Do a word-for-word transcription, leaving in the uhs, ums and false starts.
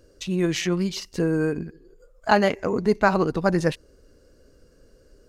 Je suis juriste euh, à la, au départ dans le droit des affaires.